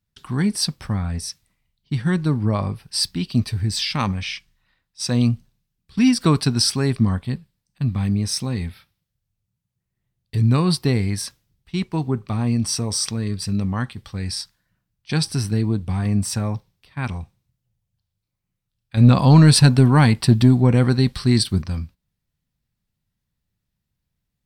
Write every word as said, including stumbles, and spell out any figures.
great surprise, he heard the Rav speaking to his shamash, saying, "Please go to the slave market and buy me a slave." In those days, people would buy and sell slaves in the marketplace just as they would buy and sell cattle. And the owners had the right to do whatever they pleased with them.